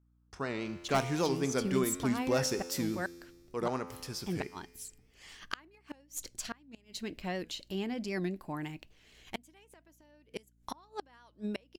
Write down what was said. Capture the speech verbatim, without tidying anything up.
praying, God, here's all the things I'm doing. Please bless it to, work, Lord, I want to participate. I'm your host, time management coach, Anna Dearmon-Kornick. And today's episode is all about making